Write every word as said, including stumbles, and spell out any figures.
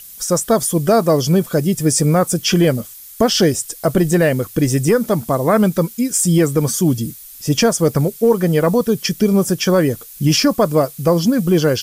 В состав суда должны входить восемнадцать членов, по шесть определяемых президентом, парламентом и съездом судей. Сейчас в этом органе работают четырнадцать человек. Еще по два должны в ближайшее